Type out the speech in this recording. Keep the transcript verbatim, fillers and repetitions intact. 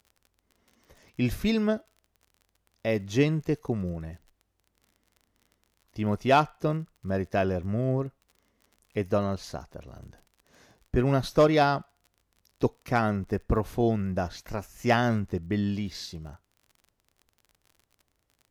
Il film è Gente comune. Timothy Hutton, Mary Tyler Moore e Donald Sutherland. Per una storia toccante, profonda, straziante, bellissima.